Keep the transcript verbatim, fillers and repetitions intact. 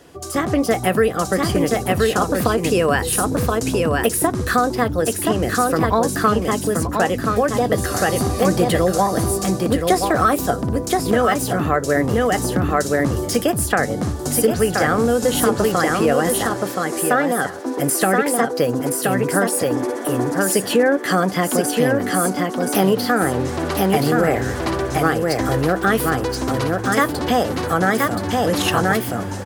Tap into every opportunity. Tap into every Shopify P O S. Shopify P O S. Accept contactless Accept payments contactless from all contactless from credit all or debit cards and digital wallets and digital with just wallets. your iPhone. With just no extra iPhone. hardware. Needed. No extra hardware needed. To get started, to simply get started, download the Shopify download P O S app. Shopify P O S sign up and start sign accepting and start in person in person. Secure contactless Secure payments. contactless anytime, anytime. anywhere, anywhere on your iPhone. Right. On your iPhone. Tap to pay on iPhone. Tap to pay with on iPhone.